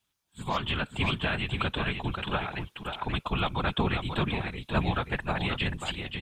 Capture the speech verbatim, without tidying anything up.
Svolge l'attività di educatore culturale, come collaboratore editoriale, lavora per varie agenzie.